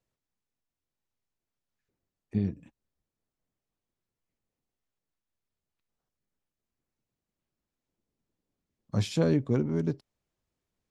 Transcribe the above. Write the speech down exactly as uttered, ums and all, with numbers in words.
E, Aşağı yukarı böyle